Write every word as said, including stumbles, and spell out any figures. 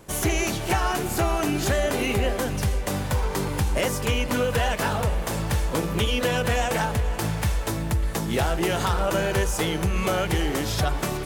sich ganz ungeniert. Es geht nur bergauf und nie mehr bergab. Ja, wir haben es immer geschafft.